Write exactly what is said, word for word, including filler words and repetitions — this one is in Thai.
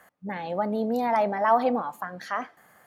ไหนวันนี้มีอะไรมาเล่าให้หมอฟังคะ